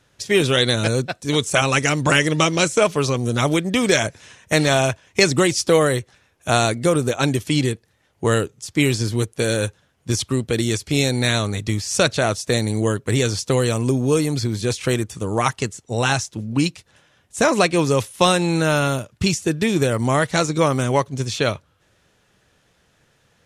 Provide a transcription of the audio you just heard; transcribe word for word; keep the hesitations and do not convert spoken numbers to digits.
Spears right now. It would sound like I'm bragging about myself or something. I wouldn't do that. And uh, he has a great story. Uh, go to the Undefeated, where Spears is with the this group at E S P N now, and they do such outstanding work. But he has a story on Lou Williams, who was just traded to the Rockets last week. Sounds like it was a fun uh, piece to do there, Mark. How's it going, man? Welcome to the show.